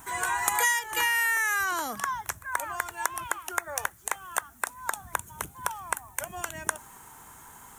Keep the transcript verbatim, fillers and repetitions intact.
Good girl. Come on, Emma. Good girl. Come on, Emma.